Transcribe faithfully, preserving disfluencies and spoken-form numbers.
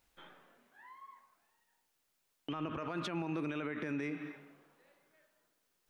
నన్ను ప్రపంచం ముందుకు నిలబెట్టింది.